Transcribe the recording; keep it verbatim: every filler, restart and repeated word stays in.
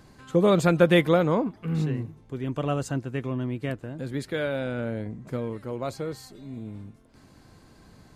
Escolta, doncs Santa Tecla, no? Sí, podíem parlar de Santa Tecla una miqueta. Has vist que, que, el, que el Bassas